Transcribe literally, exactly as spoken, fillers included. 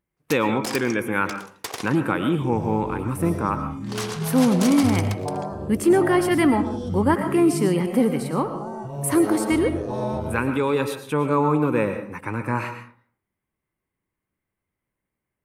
って思ってるんですが、何かいい方法ありませんか？そうね、うちの会社でも語学研修やってるでしょ。参加してる？残業や出張が多いのでなかなか。